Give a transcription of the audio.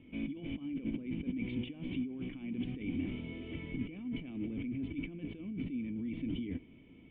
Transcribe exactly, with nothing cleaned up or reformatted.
you'll find a place that makes just your kind of statement. Downtown living has become its own scene in recent years.